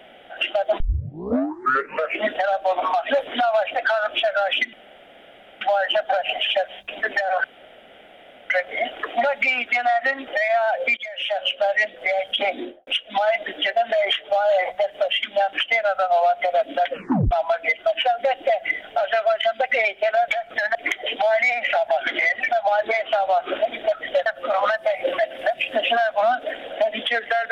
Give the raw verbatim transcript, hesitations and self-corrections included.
Trafiğin taraf olunması, Lavaş'ta Karabük'e karşı muhalefet trafik içerisinde buna qeydiyyələrin veya digər şəxslərin deyək ki, ictimai bütçədən və ictimai əhdət daşımamışda yaradan olan tərəflərin ama geçmək. Əlbəttə, Azərbaycanda qeydiyyələr maliyyə hesabatı verir və maliyyə hesabatını müstəqillərə qurumuna təqdim edirlər. Müstəqillər bunu təbii ki,